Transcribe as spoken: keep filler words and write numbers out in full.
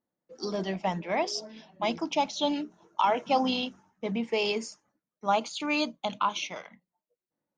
leather vendors: Michael Jackson, R. Kelly, Babyface, Blackstreet, and Usher.